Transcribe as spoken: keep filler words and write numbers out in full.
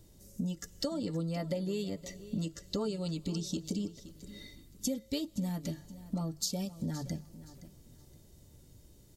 Никто его не одолеет, никто его не перехитрит. Терпеть надо, молчать надо.